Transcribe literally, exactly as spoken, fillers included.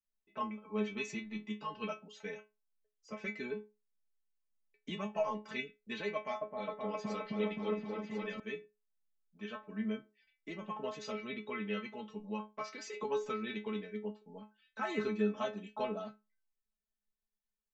détendre, ouais, je vais essayer de détendre l'atmosphère. Ça fait que il va pas entrer, déjà il va pas euh, commencer sa journée d'école énervé, déjà pour lui-même, et il va pas commencer sa journée d'école énervé contre moi. Parce que s'il commence sa journée d'école énervé contre moi, quand il reviendra de l'école là,